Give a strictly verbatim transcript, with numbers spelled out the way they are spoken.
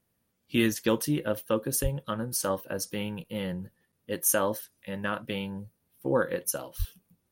He is guilty of focusing on himself as being in itself and not being for itself.